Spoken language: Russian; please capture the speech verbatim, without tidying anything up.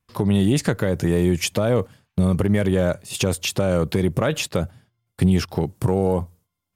У меня есть какая-то, я ее читаю. Ну, например, я сейчас читаю Терри Пратчетта, книжку про